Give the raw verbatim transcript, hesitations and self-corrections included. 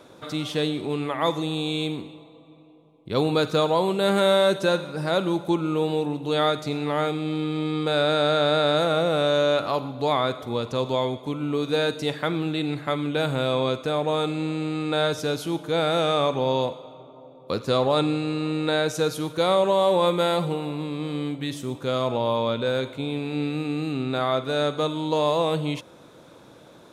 شيء عظيم يوم ترونها تذهل كل مرضعة عما أرضعت وتضع كل ذات حمل حملها وترى الناس سكارى وترى الناس سكارى وما هم بسكارى ولكن عذاب الله